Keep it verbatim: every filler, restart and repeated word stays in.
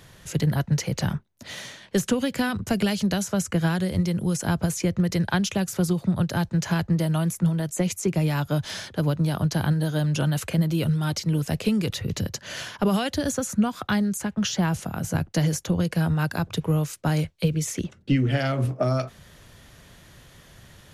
für den Attentäter. Historiker vergleichen das, was gerade in den U S A passiert, mit den Anschlagsversuchen und Attentaten der neunzehnhundertsechziger Jahre. Da wurden ja unter anderem John F. Kennedy und Martin Luther King getötet. Aber heute ist es noch einen Zacken schärfer, sagt der Historiker Mark Updegrove bei A B C. You have, uh